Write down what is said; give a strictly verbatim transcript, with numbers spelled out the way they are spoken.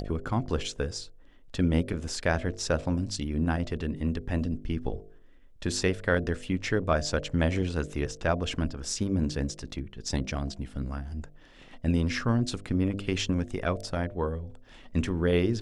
To accomplish this, to make of the scattered settlements a united and independent people, to safeguard their future by such measures as the establishment of a Seamen's Institute at Saint John's, Newfoundland, and the insurance of communication with the outside world, and to raise